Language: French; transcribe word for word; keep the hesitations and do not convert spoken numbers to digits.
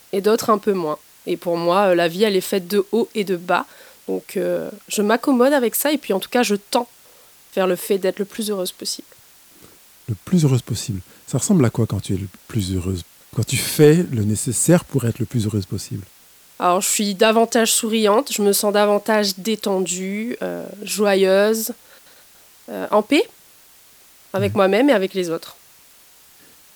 et d'autres un peu moins. Et pour moi, la vie, elle est faite de hauts et de bas. Donc euh, je m'accommode avec ça et puis en tout cas, je tends vers le fait d'être le plus heureuse possible. Le plus heureuse possible. Ça ressemble à quoi quand tu es le plus heureuse ? Quand tu fais le nécessaire pour être le plus heureuse possible ? Alors, je suis davantage souriante, je me sens davantage détendue, euh, joyeuse, euh, en paix avec mmh. moi-même et avec les autres.